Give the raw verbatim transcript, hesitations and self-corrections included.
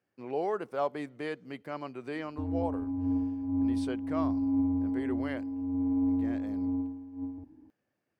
Lord, if thou be bid me come unto thee under the water. And he said, come. And Peter went. And